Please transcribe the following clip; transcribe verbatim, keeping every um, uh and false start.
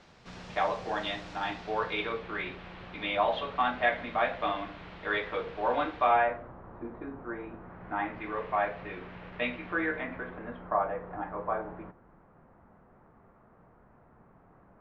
California nine four eight zero three. You may also contact me by phone, area code four one five, two two three, nine zero five two. Thank you for your interest in this product, and I hope I will be